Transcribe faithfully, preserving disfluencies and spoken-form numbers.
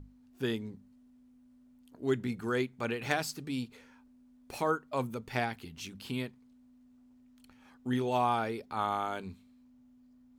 thing would be great, but it has to be part of the package. You can't rely on